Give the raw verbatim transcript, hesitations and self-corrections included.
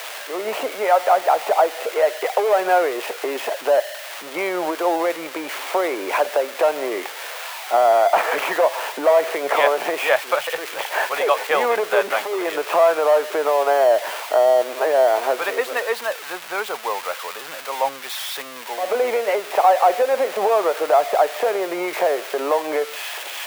Well, you can, yeah, I, I, I, I, all I know is is that you would already be free had they done you. Uh, you got life in Coronation yeah, yeah, Street. When he got killed, you would have been free in the time that I've been on air. Um, yeah, but it, isn't it? Isn't it? There is a world record, isn't it? The longest single. I believe in it. I, I don't know if it's a world record. I, I certainly in the U K, it's the longest